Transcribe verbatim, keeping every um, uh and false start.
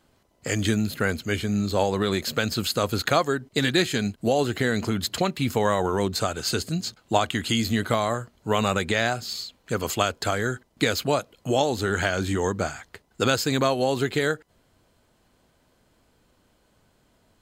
Engines, transmissions, all the really expensive stuff is covered. In addition, Walser Care includes twenty-four hour roadside assistance. Lock your keys in your car, run out of gas, you have a flat tire. Guess what? Walser has your back. The best thing about Walser Care?